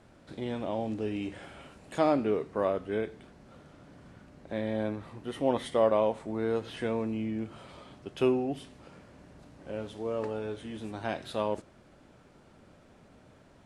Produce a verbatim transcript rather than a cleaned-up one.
In on the conduit project, and just want to start off with showing you the tools as well as using the hacksaw.